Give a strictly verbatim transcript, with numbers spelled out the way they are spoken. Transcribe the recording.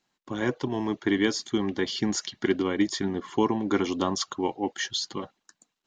Поэтому мы приветствуем Дохинский предварительный форум гражданского общества.